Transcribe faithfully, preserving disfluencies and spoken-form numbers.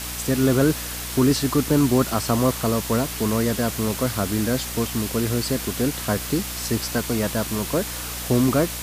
state level police recruitment board আসামৰ ফালৰ পৰা পুনৰ ইয়াতে আপোনালোকৰ হাবিলদাৰ পোষ্ট মুকলি হৈছে টোটেল থাৰ্টি ছিক্সটাকৈ ইয়াতে আপোনালোকৰ হোম গাৰ্ড